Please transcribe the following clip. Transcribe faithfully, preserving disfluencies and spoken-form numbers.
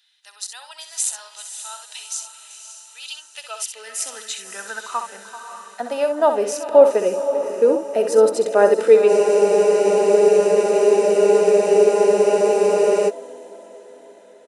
There was no one in the cell but Father Pacey, reading the Gospel in solitude over the coffin, and the young novice, Porphyry, who, exhausted by the previous...